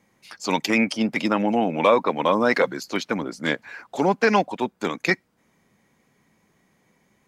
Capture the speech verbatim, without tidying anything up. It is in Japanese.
その献金的なものをもらうかもらわないかは別としてもですね、この手のことっていうのは結